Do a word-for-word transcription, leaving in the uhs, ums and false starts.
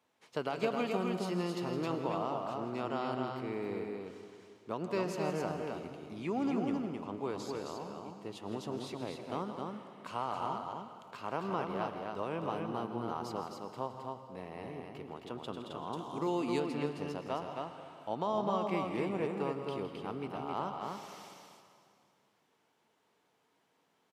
자, 낙엽을 던지는 장면과 강렬한 그 명대사를 알리기 이온음료 광고였어요. 이때 정우성 씨가 했던 가, 가란 말이야, 널 만나고 나서부터 네, 이렇게 뭐 점점점으로 이어지는 대사가 어마어마하게 유행을 했던 기억이 납니다.